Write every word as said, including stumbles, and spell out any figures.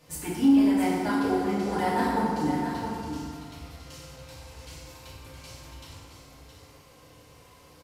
Das Bedienelement nach oben oder nach unten. Oder nach unten.